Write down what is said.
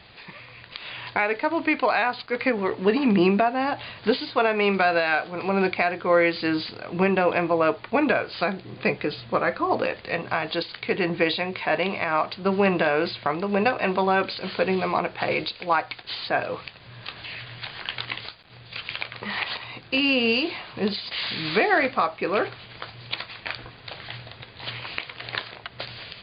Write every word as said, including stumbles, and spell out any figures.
Alright, a couple people ask, okay, what do you mean by that? This is what I mean by that. One of the categories is window envelope windows, I think is what I called it. And I just could envision cutting out the windows from the window envelopes and putting them on a page like so. E is very popular.